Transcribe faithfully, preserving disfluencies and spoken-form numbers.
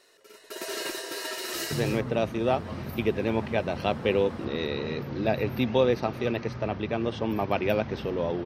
en nuestra ciudad y que tenemos que atajar, pero eh, la, el tipo de sanciones que se están aplicando son más variadas que solo a Uber.